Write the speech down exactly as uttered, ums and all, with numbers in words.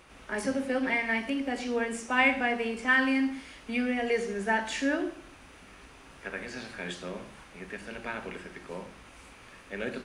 I saw the film and I think that you were inspired by the Italian neorealism. Is that true? Καταρχήν σας ευχαριστώ, γιατί αυτό είναι πάρα πολύ θετικό. Εννοείται